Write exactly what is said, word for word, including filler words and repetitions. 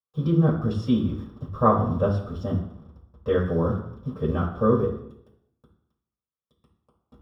He did not perceive the problem thus presented, therefore he could not probe it.